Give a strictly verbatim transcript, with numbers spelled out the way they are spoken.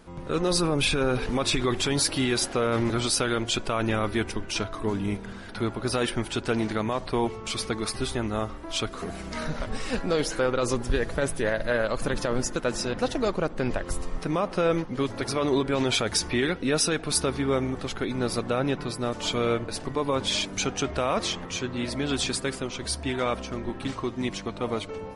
Nazywam się Maciej Gorczyński, jestem reżyserem czytania Wieczór Trzech Króli, który pokazaliśmy w czytelni dramatu szóstego stycznia na Trzech Króli. No już tutaj od razu dwie kwestie, o które chciałbym spytać. Dlaczego akurat ten tekst? Tematem był tak zwany ulubiony Szekspir. Ja sobie postawiłem troszkę inne zadanie, to znaczy spróbować przeczytać, czyli zmierzyć się z tekstem Szekspira w ciągu kilku dni, przygotować